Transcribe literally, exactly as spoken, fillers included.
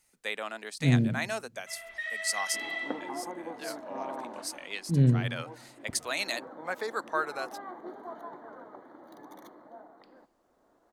they don't understand. Mm. And I know that that's exhausting, as, as yeah. a lot of people say, is to mm. try to explain it. My favorite part of that